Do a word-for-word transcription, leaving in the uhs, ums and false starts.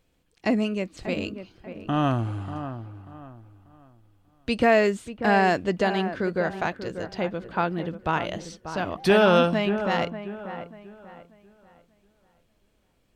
I think it's fake. I think it's fake. Uh. Because, because uh, the Dunning-Kruger uh, effect Dunning-Kruger is a type of cognitive type bias. Of bias. So Duh. I don't think Duh. that...